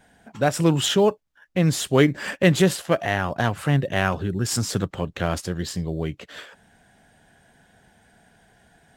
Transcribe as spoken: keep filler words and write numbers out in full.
That's a little short and sweet. And just for Al, our friend Al, who listens to the podcast every single week,